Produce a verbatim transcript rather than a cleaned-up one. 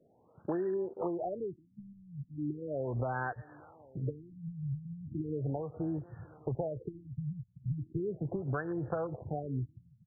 We we understand know that His mercy because He chooses to keep bringing folks from